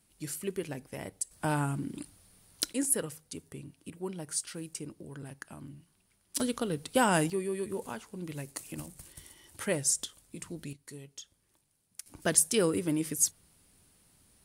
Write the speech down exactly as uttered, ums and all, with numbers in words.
you flip it like that. Um, instead of dipping, it won't like straighten or like, um, what do you call it? Yeah, your, your, your arch won't be like, you know, pressed. It will be good. But still, even if it's